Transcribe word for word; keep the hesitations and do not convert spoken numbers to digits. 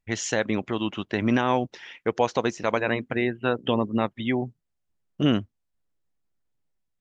recebem o produto do terminal. Eu posso talvez trabalhar na empresa, dona do navio. Hum,